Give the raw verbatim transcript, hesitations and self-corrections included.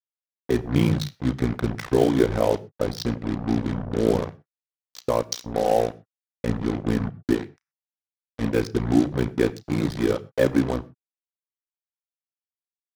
It means you can control your health by simply moving more. Start small and you'll win big. And as the movement gets easier, everyone